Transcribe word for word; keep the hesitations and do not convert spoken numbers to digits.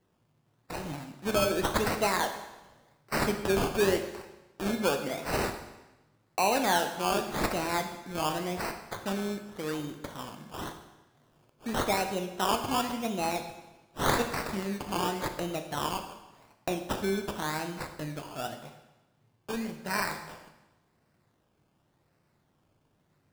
You know, it's just that sadistic evilness. All in all, God stabbed Rodimus twenty-three times. He stabbed him five times in the neck, sixteen times in the back, and two times in the head. In the back.